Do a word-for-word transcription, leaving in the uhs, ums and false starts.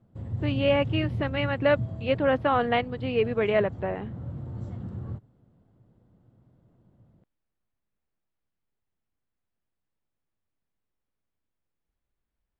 तो ये है कि उस समय मतलब ये थोड़ा सा ऑनलाइन मुझे ये भी बढ़िया लगता है।